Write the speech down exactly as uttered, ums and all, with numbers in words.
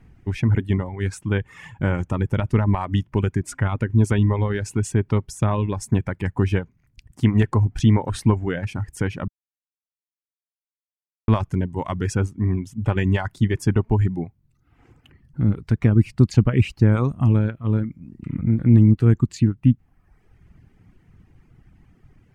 všem hrdinou, jestli uh, ta literatura má být politická, tak mě zajímalo, jestli si to psal vlastně tak, jako že tím někoho přímo oslovuješ a chceš, aby nebo aby se dali nějaký věci do pohybu. Tak já bych to třeba i chtěl, ale, ale není to jako cíl tý